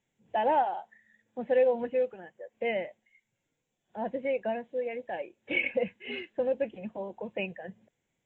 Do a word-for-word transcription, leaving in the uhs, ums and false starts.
たら、もうそれが面白くなっちゃって、あ、私ガラスやりたいってその時に方向転換した。